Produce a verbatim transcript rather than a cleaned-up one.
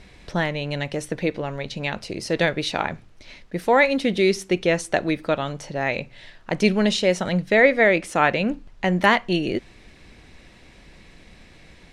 planning and I guess the people I'm reaching out to. So don't be shy. Before I introduce the guest that we've got on today, I did want to share something very, very exciting, and that is